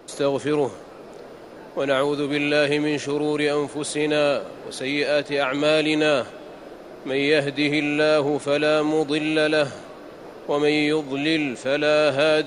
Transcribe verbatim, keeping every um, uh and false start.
نستغفره ونعوذ بالله من شرور أنفسنا وسيئات أعمالنا، من يهده الله فلا مضل له ومن يضلل فلا هادي